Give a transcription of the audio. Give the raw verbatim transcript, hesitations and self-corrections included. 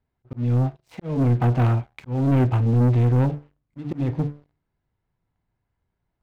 그러며 체험을 받아 교훈을 받는 대로 믿음의 국